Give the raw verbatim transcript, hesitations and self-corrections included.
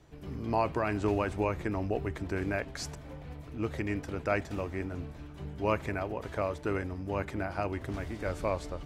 My brain's always working on what we can do next, looking into the data logging and working out what the car's doing and working out how we can make it go faster.